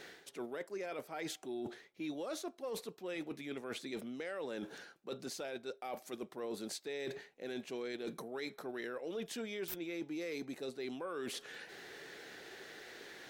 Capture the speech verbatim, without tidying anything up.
Directly out of high school, he was supposed to play with the University of Maryland, but decided to opt for the pros instead and enjoyed a great career. Only two years in the A B A because they merged.